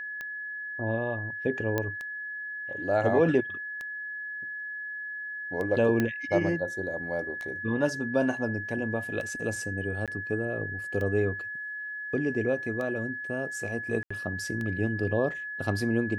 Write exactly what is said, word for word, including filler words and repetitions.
اه فكرة برضه. والله انا طب قول عمري. لي بقى، بقول لك كنت لو بعمل لقيت، غسيل اموال وكده. بمناسبة بقى ان احنا بنتكلم بقى في الأسئلة السيناريوهات وكده وافتراضية وكده، قول لي دلوقتي بقى، لو انت صحيت لقيت خمسين مليون دولار، خمسين مليون جنيه